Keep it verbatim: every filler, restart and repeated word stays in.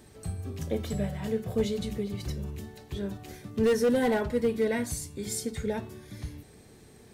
Et puis bah là, le projet du Believe Tour. Genre, désolée, elle est un peu dégueulasse ici, tout là.